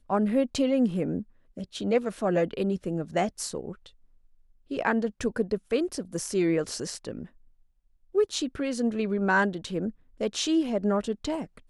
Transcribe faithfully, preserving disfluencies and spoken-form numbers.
On her telling him that she never followed anything of that sort, he undertook a defense of the serial system, which she presently reminded him that she had not attacked.